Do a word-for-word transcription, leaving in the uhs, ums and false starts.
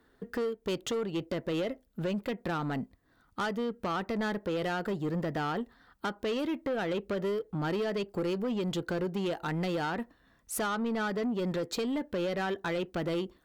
பெற்றோர் இட்ட பெயர் வெங்கட்ராமன். அது பாட்டனார் பெயராக இருந்ததால் அப்பெயரிட்டு அழைப்பது மரியாதை குறைவு என்று கருதிய அன்னையார் சாமிநாதன் என்ற செல்ல பெயரால் அழைப்பதை